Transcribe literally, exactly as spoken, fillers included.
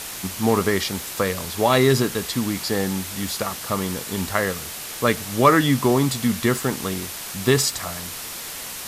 motivation fails? Why is it that two weeks in you stop coming entirely? Like, what are you going to do differently this time